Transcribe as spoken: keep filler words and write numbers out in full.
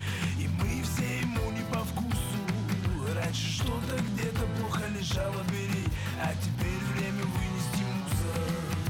И мы все ему не по вкусу. Раньше что-то где-то плохо лежало, бери, а теперь время вынести мусор.